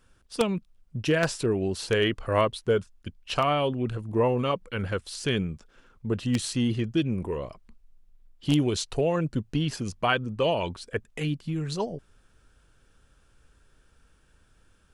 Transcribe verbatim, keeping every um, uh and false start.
Some jester will say, perhaps, that the child would have grown up and have sinned, but you see he didn't grow up. He was torn to pieces by the dogs at eight years old.